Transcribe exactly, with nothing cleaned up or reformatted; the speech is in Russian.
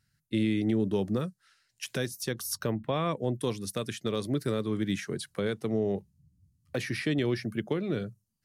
и неудобно. Читать текст с компа, он тоже достаточно размытый, надо увеличивать. Поэтому ощущение очень прикольное.